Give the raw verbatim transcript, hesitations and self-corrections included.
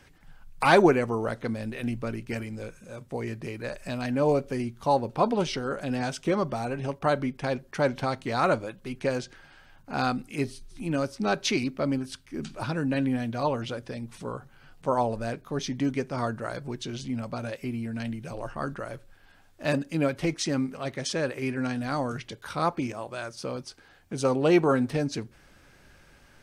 I would ever recommend anybody getting the uh, FOIA data. And I know if they call the publisher and ask him about it, he'll probably try, try to talk you out of it, because um, it's, you know, it's not cheap. I mean, it's one hundred ninety-nine dollars, I think, for, for all of that. Of course, you do get the hard drive, which is, you know, about an eighty or ninety dollar hard drive. And, you know, it takes him, like I said, eight or nine hours to copy all that. So it's, it's a labor intensive.